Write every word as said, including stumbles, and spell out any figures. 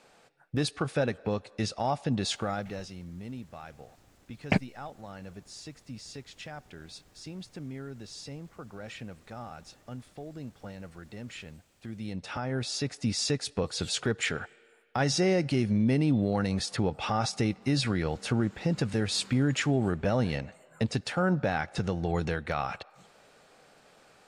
This prophetic book is often described as a mini Bible because the outline of its sixty-six chapters seems to mirror the same progression of God's unfolding plan of redemption through the entire sixty-six books of Scripture. Isaiah gave many warnings to apostate Israel to repent of their spiritual rebellion and to turn back to the Lord their God.